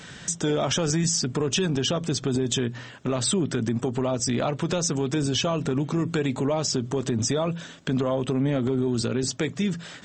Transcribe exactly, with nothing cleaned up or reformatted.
așa zis procent de șaptesprezece la sută din populație ar putea să voteze și alte lucruri periculoase potențial pentru autonomia găgăuză. Respectiv,